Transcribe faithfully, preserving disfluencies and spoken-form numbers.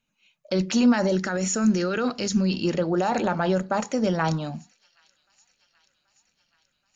El clima del Cabezón de Oro es muy irregular la mayor parte del año.